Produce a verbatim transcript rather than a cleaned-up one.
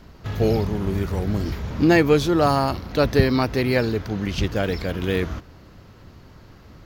poporului român. N-ai văzut la toate materialele publicitare care le